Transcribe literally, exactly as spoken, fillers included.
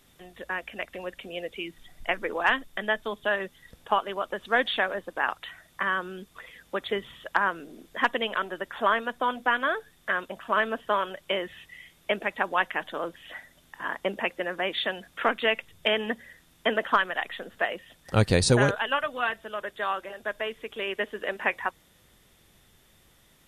and uh, connecting with communities everywhere. And that's also partly what this roadshow is about, um, which is um, happening under the Climathon banner. Um, and Climathon is Impact Hub Waikato's uh, impact innovation project in in the climate action space. Okay, so, so what... a lot of words, a lot of jargon, but basically this is Impact Hub